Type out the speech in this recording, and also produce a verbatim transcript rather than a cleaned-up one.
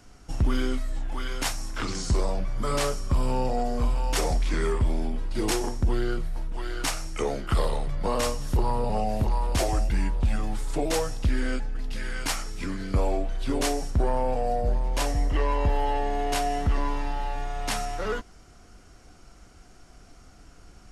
with, with, cause I'm not home. Don't care who you're with, with, don't call my phone. Or did you forget, you know you're wrong. I'm gone.